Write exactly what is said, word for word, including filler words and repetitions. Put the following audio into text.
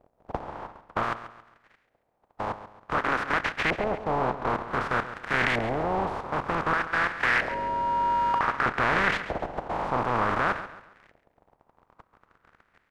But as much people who are creating rules and things like that, the dollars, something like that.